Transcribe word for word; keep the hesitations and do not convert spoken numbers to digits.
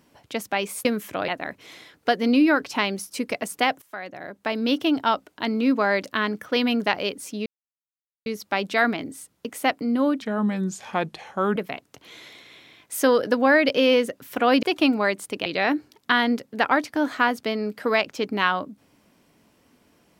just by Schadenfreude together. But the New York Times took it a step further by making up a new word and claiming that it's used by Germans, except no Germans had heard of it. So the word is Freude, sticking words together, and the article has been corrected now.